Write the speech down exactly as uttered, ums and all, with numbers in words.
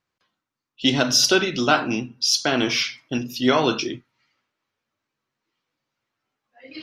He had studied Latin, Spanish and theology.